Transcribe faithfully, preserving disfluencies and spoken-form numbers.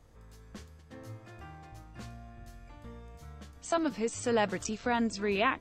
Some of his celebrity friends reacted